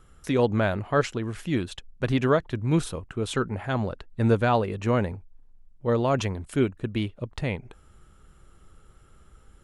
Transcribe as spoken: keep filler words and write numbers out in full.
The old man harshly refused, but he directed Muso to a certain hamlet in the valley adjoining, where lodging and food could be obtained.